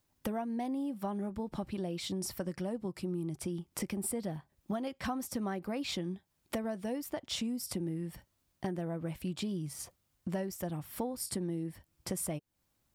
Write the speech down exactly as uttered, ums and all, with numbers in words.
There are many vulnerable populations for the global community to consider. When it comes to migration, there are those that choose to move, and there are refugees, those that are forced to move to save.